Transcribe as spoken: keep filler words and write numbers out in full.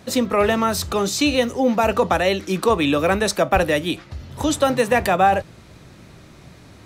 Sin problemas consiguen un barco para él y Koby, logrando escapar de allí. Justo antes de acabar,